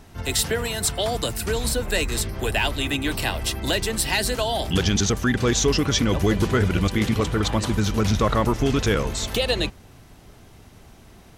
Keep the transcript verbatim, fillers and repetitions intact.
Experience all the thrills of Vegas without leaving your couch. Legends has it all. Legends is a free-to-play social casino. Void where prohibited. Must be eighteen plus. Play responsibly. Visit legends dot com for full details. Get in the